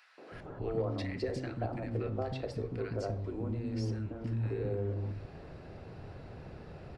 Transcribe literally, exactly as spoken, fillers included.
Oricum, ceea ce înseamnă că ne aflăm pe aceste operațiuni sunt